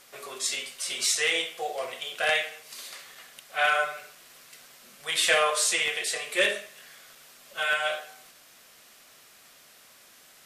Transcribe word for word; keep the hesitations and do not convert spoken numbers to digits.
They're called C T C, bought on eBay. Um, we shall see if it's any good. Uh,